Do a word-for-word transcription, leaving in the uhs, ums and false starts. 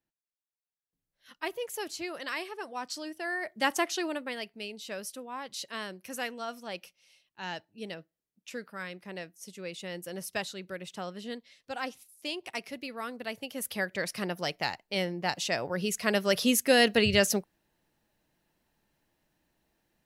I think so too. And I haven't watched Luther. That's actually one of my like main shows to watch. Um, cause I love like, uh, you know, true crime kind of situations and especially British television. But I think I could be wrong, but I think his character is kind of like that in that show where he's kind of like, he's good, but he does some